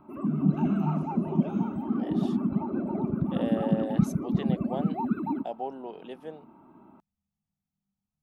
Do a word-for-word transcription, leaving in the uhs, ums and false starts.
ماشي. آه سبوتينيك واحد، ابولو احداشر،